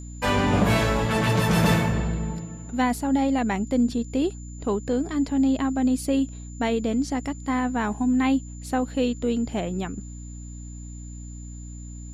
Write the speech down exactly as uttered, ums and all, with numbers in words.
Và sau đây là bản tin chi tiết. Thủ tướng Anthony Albanese bay đến Jakarta vào hôm nay sau khi tuyên thệ nhậm